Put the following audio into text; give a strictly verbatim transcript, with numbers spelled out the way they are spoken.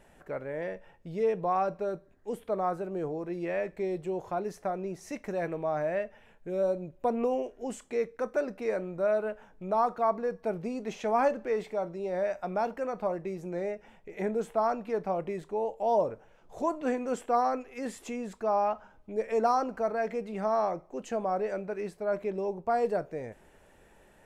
कर रहे हैं। ये बात उस तनाज़ुर में हो रही है कि जो खालिस्तानी सिख रहनुमा है पन्नू, उसके कत्ल के अंदर नाकाबिल तरदीद शवाहिद पेश कर दिए हैं अमेरिकन अथॉरिटीज़ ने हिंदुस्तान की अथॉरिटीज़ को, और ख़ुद हिंदुस्तान इस चीज़ का ऐलान कर रहा है कि जी हाँ कुछ हमारे अंदर इस तरह के लोग पाए जाते हैं।